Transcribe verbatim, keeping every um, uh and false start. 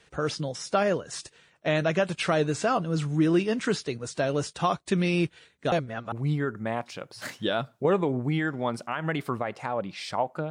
personal stylist. And I got to try this out, and it was really interesting. The stylist talked to me. Got weird matchups. Yeah. What are the weird ones? I'm ready for Vitality Schalke.